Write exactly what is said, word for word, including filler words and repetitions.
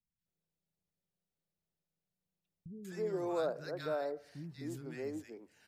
Zero what? That guy, he's amazing.